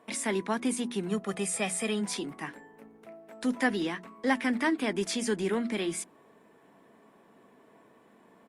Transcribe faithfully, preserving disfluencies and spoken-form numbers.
l'ipotesi che Mew potesse essere incinta. Tuttavia, la cantante ha deciso di rompere il